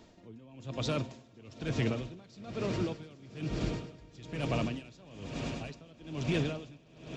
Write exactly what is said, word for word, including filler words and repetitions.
Hoy no vamos a pasar de los trece grados de máxima, pero lo peor, dicen, se espera para mañana sábado. A esta hora tenemos diez grados en